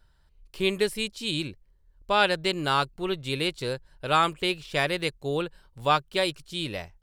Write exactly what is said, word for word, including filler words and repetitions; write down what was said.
खिंडसी झील भारत दे नागपुर जिले च रामटेक शैह्‌रै दे कोल वाक्या इक झील ऐ।